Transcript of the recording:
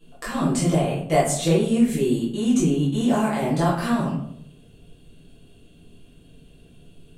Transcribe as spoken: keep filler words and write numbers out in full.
com today. That's J U V E D E R N dot com.